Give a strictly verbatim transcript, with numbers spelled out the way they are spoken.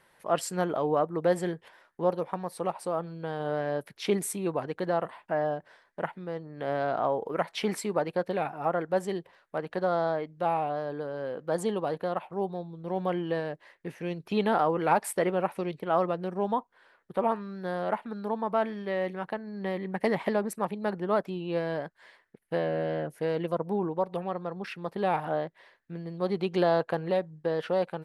في ارسنال او قبله بازل. وبرضه محمد صلاح سواء آه، في تشيلسي وبعد كده راح آه، راح من آه، او راح تشيلسي وبعد كده طلع عرى البازل، وبعد كده اتباع ل- بازل، وبعد كده راح روما، ومن روما ل- لفيورنتينا او العكس تقريبا، راح فيورنتينا الاول بعدين روما. وطبعا آه، راح من روما بقى ل- المكان المكان الحلو اللي بيسمع فيه المجد دلوقتي، آه، في في ليفربول. وبرضه عمر مرموش لما طلع آه، من وادي دجلة كان لعب شوية، كان